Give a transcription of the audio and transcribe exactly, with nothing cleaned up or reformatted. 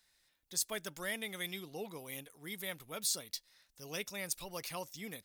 Despite the branding of a new logo and revamped website, the Lakelands Public Health Unit